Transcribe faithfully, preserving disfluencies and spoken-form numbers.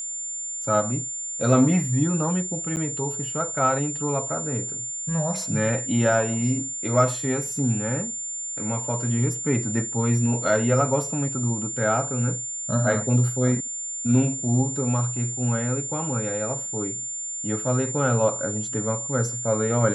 sabe? Ela me viu, não me cumprimentou, fechou a cara e entrou lá para dentro, Nossa. né? E aí eu achei assim, né? Uma falta de respeito. Depois, no, aí ela gosta muito do, do teatro, né? Aí Aham. quando foi num culto, eu marquei com ela e com a mãe. Aí ela foi. E eu falei com ela, ó, a gente teve uma conversa, eu falei, olha,